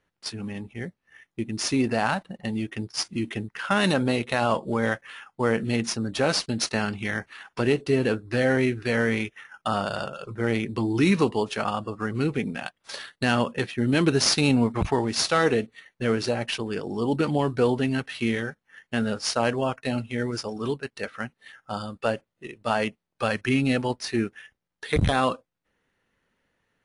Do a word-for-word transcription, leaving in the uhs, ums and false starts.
zoom in here. You can see that, and you can you can kind of make out where where it made some adjustments down here, but it did a very very uh, very believable job of removing that. Now, if you remember the scene where before we started, there was actually a little bit more building up here, and the sidewalk down here was a little bit different. Uh, but by by being able to pick out